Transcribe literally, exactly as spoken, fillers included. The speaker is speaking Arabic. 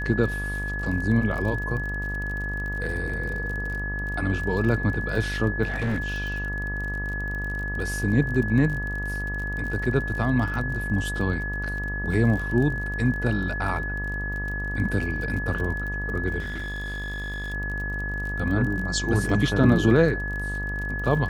كده في تنظيم العلاقة. آه انا مش بقولك ما تبقاش راجل حنش، بس ند بند انت كده بتتعامل مع حد في مستواك، وهي مفروض انت الاعلى، انت ال... انت الراجل راجل البيت، تمام؟ المسؤول بس مفيش انت ال... تنازلات طبعا.